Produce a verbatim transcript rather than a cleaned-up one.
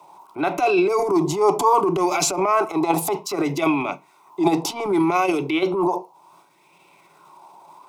natal lewru jiyotoɗu dow asaman e nder feccere jamma ina tiimi maayo deƴngo.